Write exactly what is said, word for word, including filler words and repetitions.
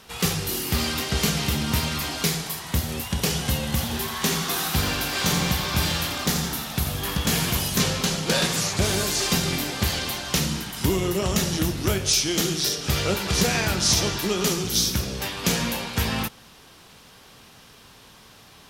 Shoes and dance the blues.